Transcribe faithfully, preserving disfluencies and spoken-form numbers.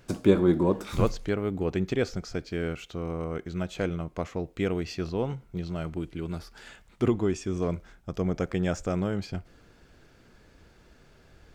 двадцать первый год. двадцать первый год. Интересно, кстати, что изначально пошел первый сезон. Не знаю, будет ли у нас другой сезон, а то мы так и не остановимся.